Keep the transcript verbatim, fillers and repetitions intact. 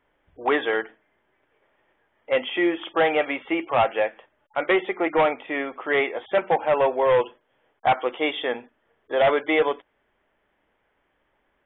wizard and choose Spring M V C project, I'm basically going to create a simple Hello World application that I would be able to